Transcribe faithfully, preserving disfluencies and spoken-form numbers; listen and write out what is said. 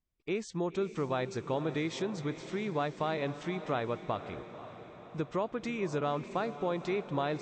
Ace Motel provides accommodations with free Wi-Fi and free private parking. The property is around five point eight miles